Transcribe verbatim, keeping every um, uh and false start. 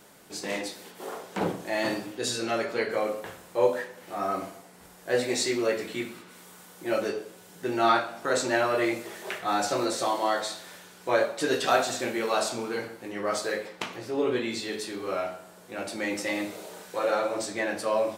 stains. And this is another clear coat oak. Um, as you can see, we like to keep, you know, the the knot personality, uh, some of the saw marks, but to the touch it's going to be a lot smoother than your rustic. It's a little bit easier to uh, you know to maintain. But uh, once again, it's all